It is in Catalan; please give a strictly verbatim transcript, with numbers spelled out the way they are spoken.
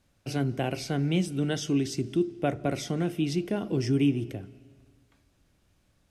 presentar-se més d'una sol·licitud per persona física o jurídica.